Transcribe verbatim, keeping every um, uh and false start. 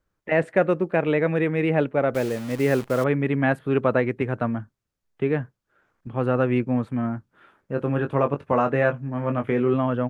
Test का तो तू कर लेगा, मेरी मेरी हेल्प करा, पहले मेरी हेल्प करा भाई, मेरी मैथ्स तुझे पता है कितनी खत्म है। ठीक है। बहुत ज़्यादा वीक हूँ उसमें मैं। या तो मुझे थोड़ा बहुत पढ़ा दे यार, मैं वरना फेल उल ना हो जाऊँ।